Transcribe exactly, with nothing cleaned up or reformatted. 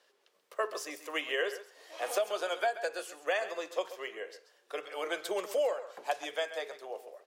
purposely three years, and some was an event that just randomly took three years. Could have, it would have been two and four had the event taken two or four.